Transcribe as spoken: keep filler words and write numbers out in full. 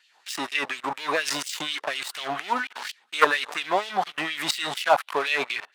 C'était de Boğaziçi à Istanbul et elle a été membre du Wissenschaftkolleg.